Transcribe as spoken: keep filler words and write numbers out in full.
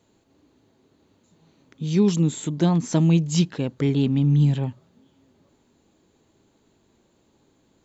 южный судан самое дикое племя мира